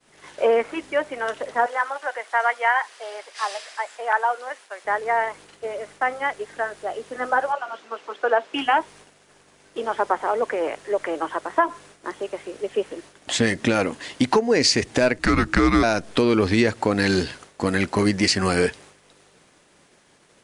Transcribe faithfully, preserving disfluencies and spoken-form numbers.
Eh, sitios, si nos sabíamos lo que estaba ya eh, al, al lado nuestro, Italia, eh, España y Francia. Y sin embargo no nos hemos puesto las pilas y nos ha pasado lo que lo que nos ha pasado. Así que sí, difícil. Sí, claro. ¿Y cómo es estar cara a cara todos los días con el, con el COVID diecinueve?